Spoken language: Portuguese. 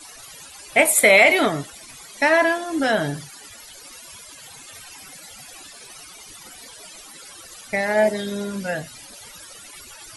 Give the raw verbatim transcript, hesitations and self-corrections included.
É sério? Caramba! Caramba!